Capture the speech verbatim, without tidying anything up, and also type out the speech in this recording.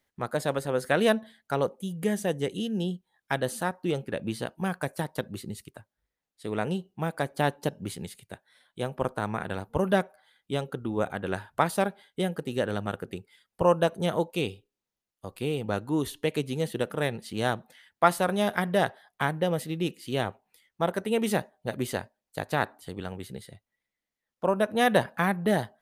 Maka sahabat-sahabat sekalian, kalau tiga saja ini ada satu yang tidak bisa, maka cacat bisnis kita. Saya ulangi, maka cacat bisnis kita. Yang pertama adalah produk, yang kedua adalah pasar, yang ketiga adalah marketing. Produknya oke. Oke, bagus. Packagingnya sudah keren, siap. Pasarnya ada, ada Mas Didik, siap. Marketingnya bisa? Nggak bisa, cacat, saya bilang bisnisnya. Produknya ada? Ada.